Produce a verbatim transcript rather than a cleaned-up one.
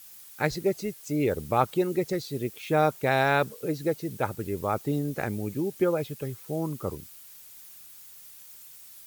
اَسہِ گژھِ ژیر باقین گژھِ اَسہِ رکشا کیب أسۍ گژھِ دہ بجے واتٕنۍ تہٕ امہِ موٗجوٗب پیٚو اَسہِ تۄہہِ فون کرُن